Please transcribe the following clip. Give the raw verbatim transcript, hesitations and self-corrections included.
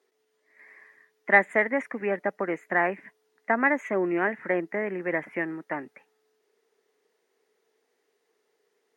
Tras ser descubierta por Strife, Tamara se unió al Frente de Liberación Mutante.